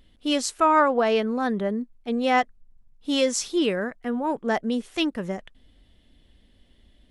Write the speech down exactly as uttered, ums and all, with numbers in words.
He is far away in London, and yet he is here and won't let me think of it.